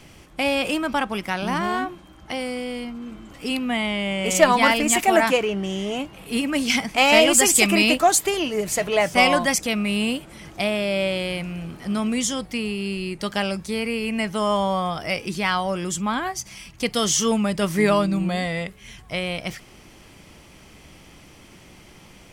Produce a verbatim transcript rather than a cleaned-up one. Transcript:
Ε, είμαι πάρα πολύ καλά. Mm-hmm. Ε, είμαι είσαι όμορφη, είσαι φορά... καλοκαιρινή. Είμαι για... ε, είσαι σε κριτικό στυλ, σε βλέπω. Θέλοντας και μη. Ε, νομίζω ότι το καλοκαίρι είναι εδώ ε, για όλους μας και το ζούμε, το βιώνουμε mm. ε, ευ...